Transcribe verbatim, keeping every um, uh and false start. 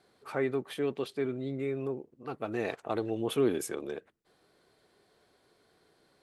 解読しようとしてる人間のなんかね、あれも面白いですよね。